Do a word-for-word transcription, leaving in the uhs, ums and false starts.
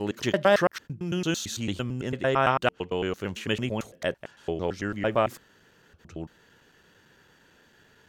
At